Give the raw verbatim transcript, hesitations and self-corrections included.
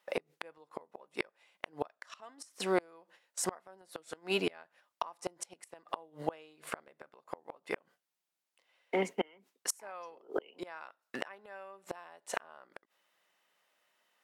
a biblical worldview. And what comes through smartphones and social media often takes them away from a biblical worldview. Mm-hmm. So, Absolutely. yeah, I know that um,